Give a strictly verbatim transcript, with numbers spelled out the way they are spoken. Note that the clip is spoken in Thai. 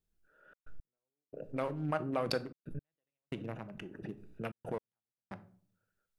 แล้วมันเราจะสิ่งที่เราทำมันถูกหรือผิดเราควร